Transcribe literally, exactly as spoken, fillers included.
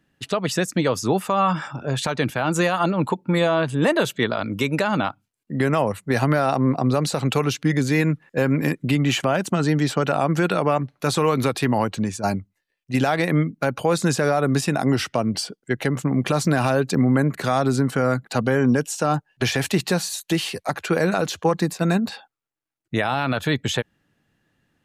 Ich glaube, ich setze mich aufs Sofa, schalte den Fernseher an und gucke mir Länderspiele an gegen Ghana. Genau, wir haben ja am, am Samstag ein tolles Spiel gesehen ähm, gegen die Schweiz. Mal sehen, wie es heute Abend wird, aber das soll unser Thema heute nicht sein. Die Lage im, bei Preußen ist ja gerade ein bisschen angespannt. Wir kämpfen um Klassenerhalt. Im Moment gerade sind wir Tabellenletzter. Beschäftigt das dich aktuell als Sportdezernent? Ja, natürlich beschäftigt